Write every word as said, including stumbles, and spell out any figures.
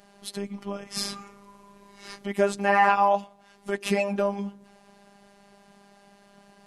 was taking place. Because now the kingdom